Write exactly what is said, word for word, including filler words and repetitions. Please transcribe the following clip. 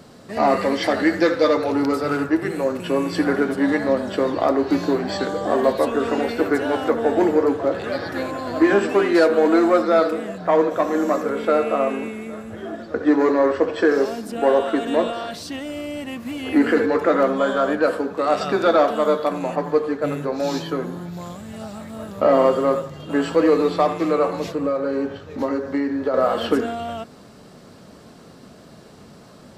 তার শাগরিদদের দ্বারা মৌলভীবাজারের বিভিন্ন অঞ্চল, সিলেটের বিভিন্ন অঞ্চল আলোকিত হয়েছে। আল্লাহ পাকের সমস্ত খেদমতকে কবুল করুক। বিশেষ করে মৌলভীবাজার টাউন কামিল মাদ্রাসা তার জীবনের সবচেয়ে বড় খিদমত, এই খিদমতটা আল্লাহ জারি রাখুক। আজকে যারা আপনারা তার মহব্বত যেখানে জমা হয়েছেন, হযরত বিশেষ করে হযরত সাবতুল্লাহ রহমতুল্লাহ আলাইহির মুহিব্বিন যারা আসেন,